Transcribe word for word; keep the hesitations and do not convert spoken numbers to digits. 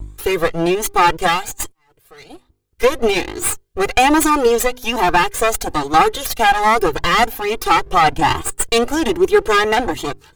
favorite news podcasts ad-free. Good news! With Amazon Music, you have access to the largest catalog of ad-free top podcasts, included with your Prime membership.